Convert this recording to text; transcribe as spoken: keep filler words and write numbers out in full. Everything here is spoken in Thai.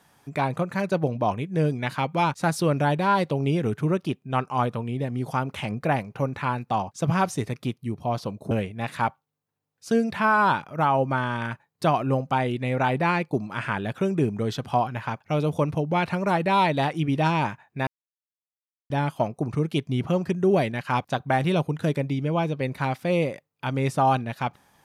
การค่อนข้างจะบ่งบอกนิดนึงนะครับว่าสัดส่วนรายได้ตรงนี้หรือธุรกิจ non oil ตรงนี้เนี่ยมีความแข็งแกร่งทนทานต่อสภาพเศรษฐกิจอยู่พอสมควรนะครับซึ่งถ้าเรามาเจาะลงไปในรายได้กลุ่มอาหารและเครื่องดื่มโดยเฉพาะนะครับเราจะค้นพบว่าทั้งรายได้และ อี บี ดี เอ นะของกลุ่มธุรกิจนี้เพิ่มขึ้นด้วยนะครับจากแบรนด์ที่เราคุ้นเคยกันดีไม่ว่าจะเป็นคาเฟ่ Amazon นะครับ